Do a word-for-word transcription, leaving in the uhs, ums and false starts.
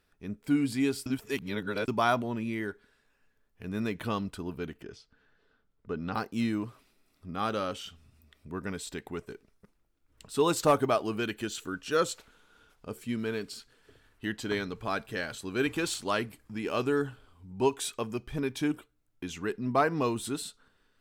enthusiasts, they're going to read the Bible in a year, and then they come to Leviticus. But not you, not us. We're going to stick with it. So let's talk about Leviticus for just a few minutes here today on the podcast. Leviticus, like the other books of the Pentateuch, is written by Moses.